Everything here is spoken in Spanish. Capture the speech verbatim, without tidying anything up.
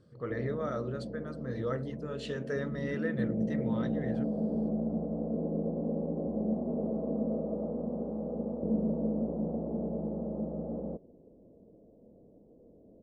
El colegio a duras penas me dio allí todo H T M L en el último año y eso.